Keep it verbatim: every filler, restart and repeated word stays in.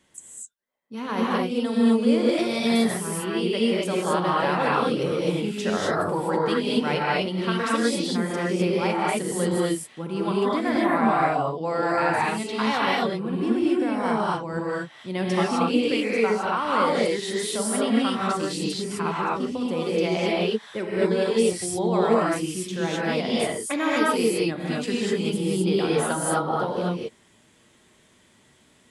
Yeah, I think, you know, we live in a society that gives a lot of value in future or forward thinking, right? I mean, conversations in our day-to-day life as simple as, what do you want for dinner tomorrow? Or asking a child, what do you want to be when you grow up? Or, you know, talking to eighth graders about college. There's just so many conversations we have with people day to day that really explore these future ideas. And obviously, you know, future thinking is needed on some level.